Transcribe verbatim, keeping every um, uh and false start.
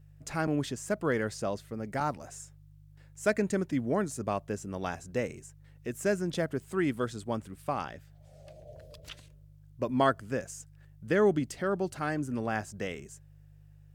a time when we should separate ourselves from the godless. Second Timothy warns us about this in the last days. It says in chapter three, verses one through five, "But mark this, there will be terrible times in the last days.